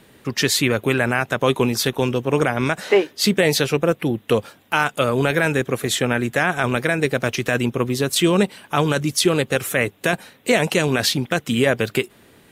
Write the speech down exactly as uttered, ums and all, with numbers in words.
successiva, quella nata poi con il secondo programma, sì. si pensa soprattutto a uh, una grande professionalità, a una grande capacità di improvvisazione, a una dizione perfetta e anche a una simpatia, perché